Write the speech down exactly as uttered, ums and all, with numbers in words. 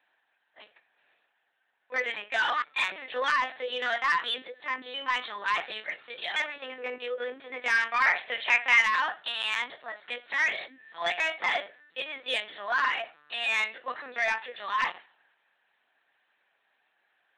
Like, where did it go? End of July, so you know what that means. It's time to do my July favorites video. Everything's going to be linked in the down bar, so check that out, and let's get started. So like I said, it is the end of July, and what comes right after July?